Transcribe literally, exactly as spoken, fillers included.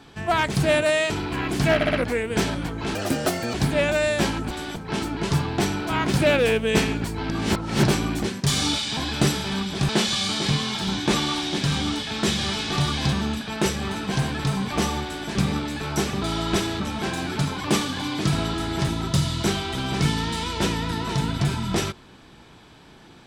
Rock City, Rock City, baby. City, Rock City, baby.